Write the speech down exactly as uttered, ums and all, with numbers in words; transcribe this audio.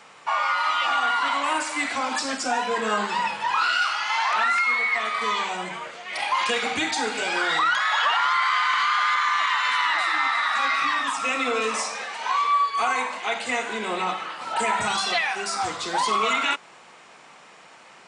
Uh, for the last few concerts, I've been um, asking if I could um, take a picture with everyone. Especially with how cool this venue is. I I can't, you know, not can't pass up this picture. So what do you got?